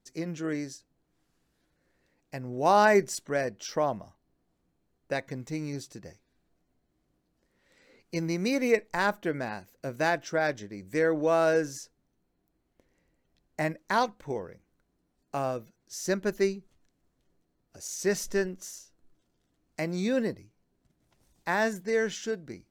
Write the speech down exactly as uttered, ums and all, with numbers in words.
injuries, and widespread trauma that continues today. In the immediate aftermath of that tragedy, there was an outpouring of sympathy, assistance, and unity, as there should be,